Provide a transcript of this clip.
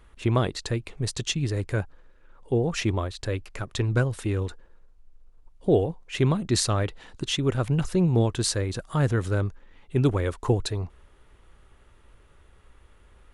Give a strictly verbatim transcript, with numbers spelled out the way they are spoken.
She might take Mister Cheesacre, or she might take Captain Bellfield, or she might decide that she would have nothing more to say to either of them in the way of courting.